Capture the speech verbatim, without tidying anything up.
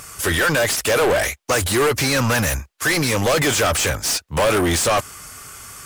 for your next getaway, like European linen, premium luggage options, buttery soft